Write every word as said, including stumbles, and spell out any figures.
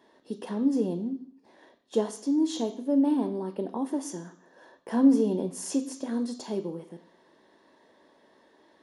He comes in, just in the shape of a man, like an officer, comes in and sits down to table with it.